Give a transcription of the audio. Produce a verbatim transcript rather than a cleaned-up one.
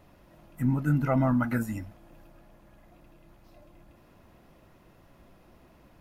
in Modern Drummer magazine.